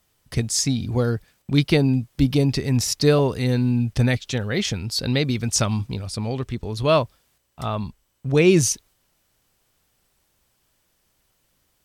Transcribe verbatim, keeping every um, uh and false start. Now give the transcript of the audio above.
could see, where we can begin to instill in the next generations, and maybe even some, you know, some older people as well, um, ways